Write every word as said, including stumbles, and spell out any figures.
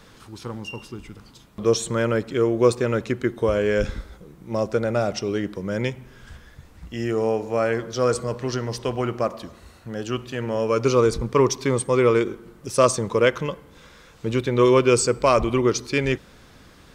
fokusiramo na svaku sljedeću utakmicu. Došli smo jednoj, u gosti jednoj ekipi koja je maltene najjača u ligi po meni i ovaj, želeli smo da pružimo što bolju partiju. Međutim, ovaj, držali smo prvu četvrtinu, smo odigrali sasvim korektno, međutim dogodio se pad u drugoj četvrtini.